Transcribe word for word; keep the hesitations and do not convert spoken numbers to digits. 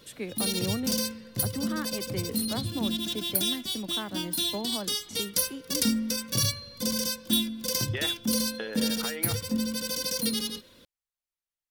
at nævne. Og du har et øh, spørgsmål til Danmarksdemokraternes forhold til E U. Ja, øh, hej Inger.